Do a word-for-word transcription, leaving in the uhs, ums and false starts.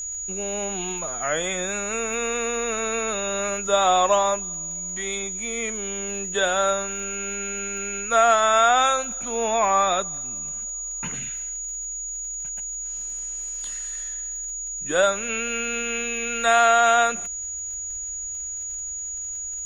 هم عند ربهم جنات عدن جنات